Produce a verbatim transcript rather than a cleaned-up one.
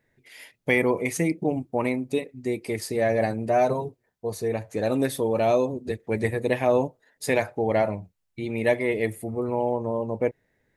Pero ese componente de que se agrandaron o se las tiraron de sobrados después de ese tres a dos, se las cobraron. Y mira que el fútbol no, no, no